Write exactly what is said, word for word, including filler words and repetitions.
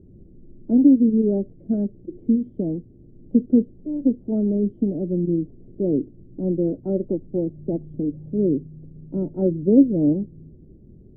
under the U S Constitution to pursue the formation of a new state under Article four, Section three. Uh, our vision